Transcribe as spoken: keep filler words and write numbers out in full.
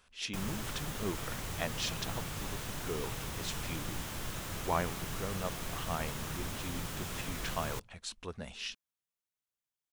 She moved him over and shut out the little girl in his view, while the grown-up behind reviewed the futile explanation.